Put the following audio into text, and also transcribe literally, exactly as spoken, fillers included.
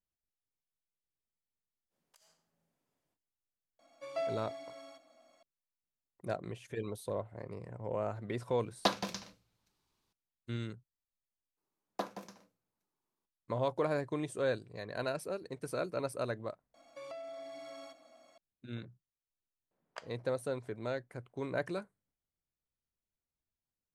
لا لا، مش فيلم الصراحة، يعني هو بعيد خالص. امم ما هو كل واحد هيكون ليه سؤال، يعني انا اسأل، انت سألت، انا اسألك بقى. امم يعني انت مثلا في دماغك هتكون أكلة.